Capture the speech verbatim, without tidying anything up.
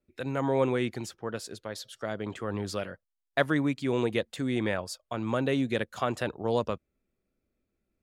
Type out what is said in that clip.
The number one way you can support us is by subscribing to our newsletter. Every week, you only get two emails. On Monday, you get a content roll-up of